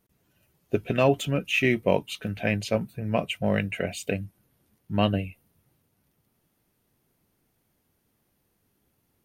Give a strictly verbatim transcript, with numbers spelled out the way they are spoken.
The penultimate shoebox contained something much more interesting: money.